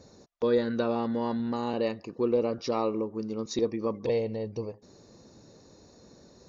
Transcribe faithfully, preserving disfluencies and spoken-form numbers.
Poi andavamo a mare, anche quello era giallo, quindi non si capiva bene dove.